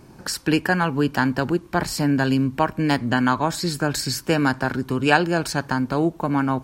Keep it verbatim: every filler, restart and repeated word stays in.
expliquen el vuitanta-vuit per cent de l'import net de negocis del sistema territorial i el setanta-u coma nou